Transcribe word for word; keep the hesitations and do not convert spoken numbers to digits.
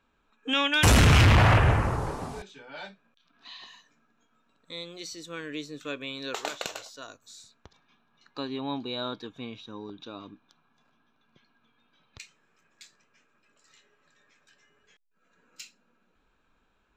No, no, no. Listen. And this is one of the reasons why being in Russia sucks. Because you won't be able to finish the whole job.